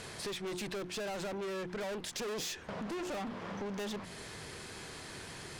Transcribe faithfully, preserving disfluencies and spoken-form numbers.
Ze śmieci to przeraża mnie prąd, czynsz. Dużo uderzy.